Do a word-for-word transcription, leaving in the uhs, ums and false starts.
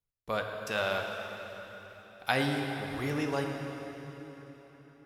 but uh, I really like